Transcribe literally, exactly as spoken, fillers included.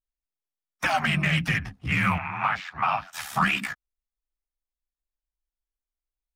Dominated, you mush-mouthed freak!